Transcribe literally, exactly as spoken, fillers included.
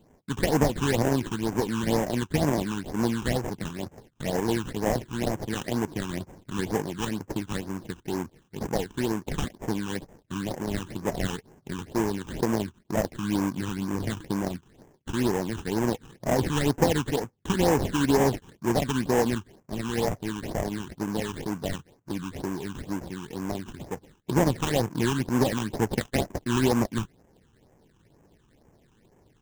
You try back to your home so you're getting uh, on the camera and then you guys the camera. Uh, leave for the last minute on the camera and we're getting again to two thousand fifteen. It's about feeling trapped somewhere and not knowing how to get out. And the feeling that someone like you, you know, you have someone real on this day, isn't it? Uh, so I reported to Pinot Studios with Anthony Gorman and I'm really happy with the sound. It's been very feedback. B B C introducing in Manchester. If you want to follow Liam, you can get him on Twitter at Liam